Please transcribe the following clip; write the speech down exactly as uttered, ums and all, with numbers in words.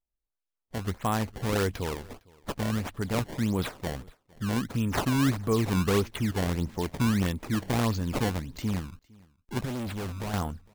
Of the five territories, Spanish production was spent nineteen series both in both two thousand fourteen and two thousand seventeen. Italy's was down